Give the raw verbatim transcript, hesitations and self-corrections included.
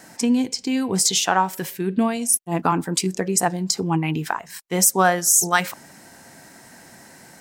it to do was to shut off the food noise that had gone from two thirty-seven to one ninety-five. This was life.